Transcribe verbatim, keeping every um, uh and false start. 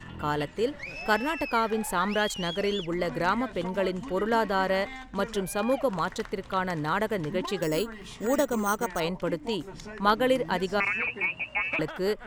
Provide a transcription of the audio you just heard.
காலத்தில் கர்நாடகாவின் சாம்ராஜ் நகரில் உள்ள கிராமப் பெண்களின் பொருளாதார மற்றும் சமூக மாற்றத்திற்கான நாடக நிகழ்ச்சிகளை ஊடகமாகப் பயன்படுத்தி மகளிர் அதிகாரத்திற்கு